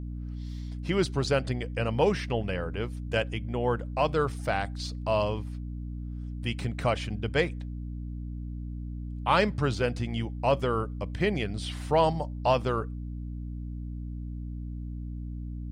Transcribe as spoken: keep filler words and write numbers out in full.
He was presenting an emotional narrative that ignored other facts of the concussion debate. I'm presenting you other opinions from other